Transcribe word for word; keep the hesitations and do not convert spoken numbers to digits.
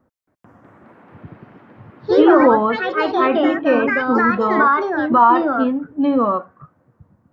He was admitted to the bar in New York.